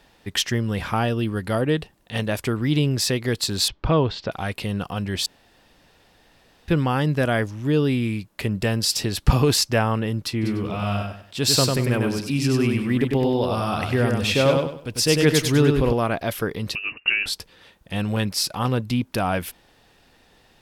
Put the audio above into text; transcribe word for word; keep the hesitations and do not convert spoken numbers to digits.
extremely highly regarded, and after reading Segertz's post, I can understand. Keep in mind that I really condensed his post down into uh, just, just something, something that was easily readable uh, here on the show, but Segertz really put a lot of effort into the post and went on a deep dive.